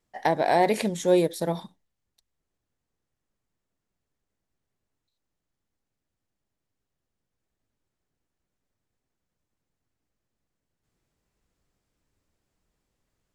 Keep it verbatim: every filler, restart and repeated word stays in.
ابقى رخم شوية بصراحة.